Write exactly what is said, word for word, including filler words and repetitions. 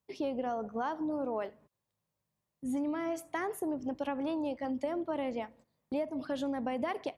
я играла главную роль. Занимаюсь танцами в направлении контемпорари, летом хожу на байдарке,